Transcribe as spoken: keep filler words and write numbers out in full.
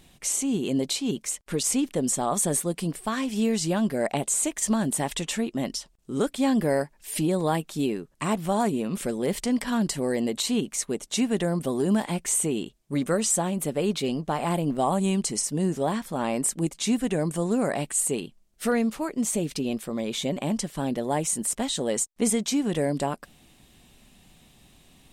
C in the cheeks perceived themselves as looking five years younger at six months after treatment. Look younger, feel like you. Add volume for lift and contour in the cheeks with Juvederm Voluma X C. Reverse signs of aging by adding volume to smooth laugh lines with Juvederm Volure X C. For important safety information and to find a licensed specialist, visit Juvederm dot com.